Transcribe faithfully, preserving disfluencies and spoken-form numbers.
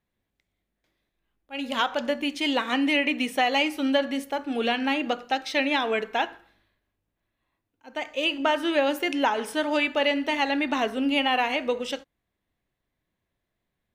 पण ह्या पद्धतीची लहान धिरडी दिसायलाही सुंदर दिसतात, मुलांनाही बघता क्षणी आवडतात. आता एक बाजू व्यवस्थित लालसर होईपर्यंत ह्याला मी भाजून घेणार आहे. बघू शकता